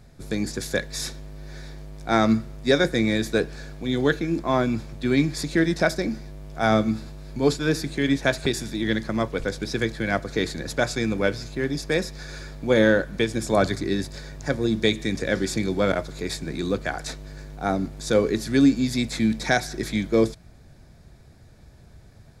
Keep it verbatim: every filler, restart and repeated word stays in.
things to fix. Um, the other thing is that when you're working on doing security testing, um, most of the security test cases that you're going to come up with are specific to an application, especially in the web security space, where business logic is heavily baked into every single web application that you look at. Um, so it's really easy to test if you go through